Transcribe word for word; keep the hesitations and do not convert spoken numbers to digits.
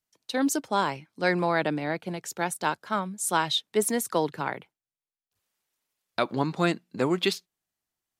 Terms apply. Learn more at americanexpress.com slash business gold card. At one point, there were just